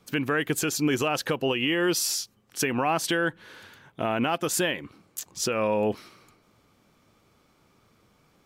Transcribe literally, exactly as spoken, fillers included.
It's been very consistent these last couple of years. Same roster. Uh, not the same. So